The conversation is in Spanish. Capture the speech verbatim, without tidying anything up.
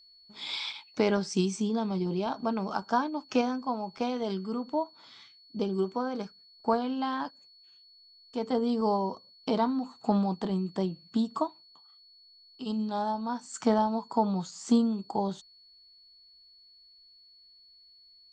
Pero sí, sí, la mayoría, bueno, acá nos quedan como que del grupo, del grupo de la escuela, ¿qué te digo? Éramos como treinta y pico y nada más quedamos como cinco.